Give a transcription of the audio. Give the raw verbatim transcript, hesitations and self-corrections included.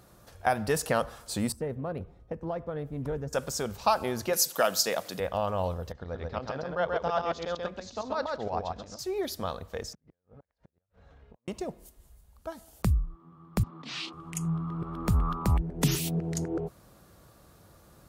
at a discount, so you save money. Hit the like button if you enjoyed this episode of Hot News. Get subscribed to stay up to date on all of our tech-related content. I'm Brett with the Hot News channel. Thank you so much for watching. See your smiling face. Me too. Bye.